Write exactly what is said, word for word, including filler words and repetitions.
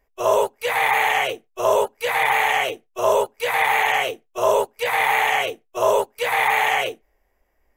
Okay! Okay! Okay! Okay! Okay!